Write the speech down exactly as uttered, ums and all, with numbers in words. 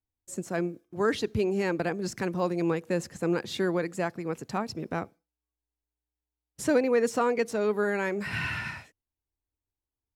since I'm worshiping him, but I'm just kind of holding him like this because I'm not sure what exactly he wants to talk to me about. So anyway, the song gets over, and I'm